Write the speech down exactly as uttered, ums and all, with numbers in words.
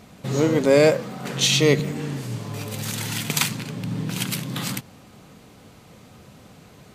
Look at that chicken.